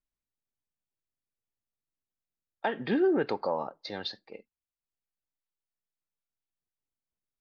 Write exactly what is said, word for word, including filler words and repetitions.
あれ、ルームとかは違いましたっけ？